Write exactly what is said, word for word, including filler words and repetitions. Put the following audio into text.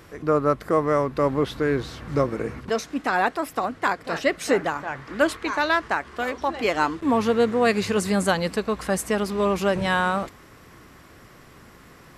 Dodatkowy autobus to jest dobry. Do szpitala to stąd, tak, to tak, się przyda. Tak, tak. Do szpitala tak, to popieram. Może by było jakieś rozwiązanie, tylko kwestia rozłożenia